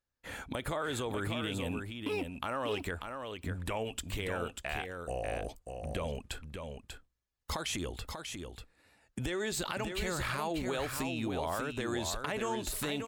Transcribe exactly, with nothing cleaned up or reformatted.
My car is overheating, car is and, overheating and I don't really care. I don't really care. Don't care. Don't care at all. At all. Don't. Don't. Car Shield. Car Shield. There is. I don't there care is, how don't care wealthy how you wealthy are. There you is. Are. I don't there think.